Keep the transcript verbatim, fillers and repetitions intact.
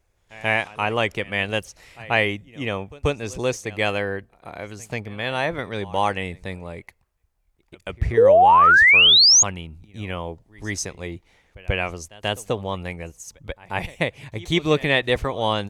I, I like it, man. That's I, you know, putting this list together, I was thinking, man, I haven't really bought anything like apparel-wise for hunting, you know, recently. But I was that's the one thing that's I I keep looking at different ones.